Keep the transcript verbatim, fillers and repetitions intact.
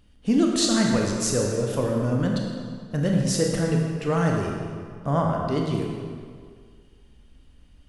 He looked sideways at Sylvia for a moment, and then he said kind of dryly, "Ah, did you?"